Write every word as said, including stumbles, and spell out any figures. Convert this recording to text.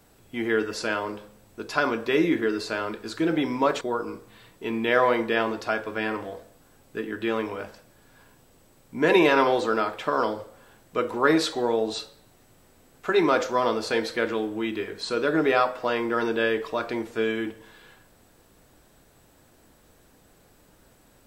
you hear the sound, the time of day you hear the sound is going to be much important in narrowing down the type of animal that you're dealing with. Many animals are nocturnal, but gray squirrels pretty much run on the same schedule we do. So they're going to be out playing during the day, collecting food.